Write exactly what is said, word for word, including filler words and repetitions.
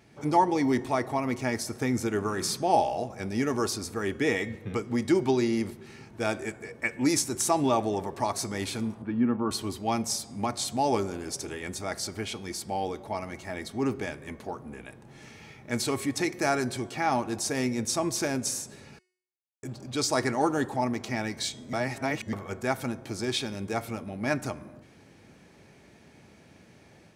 Normally we apply quantum mechanics to things that are very small, and the universe is very big, mm-hmm. but we do believe that it, at least at some level of approximation, the universe was once much smaller than it is today, in fact sufficiently small that quantum mechanics would have been important in it. And so if you take that into account, it's saying in some sense, just like in ordinary quantum mechanics, you have a definite position and definite momentum.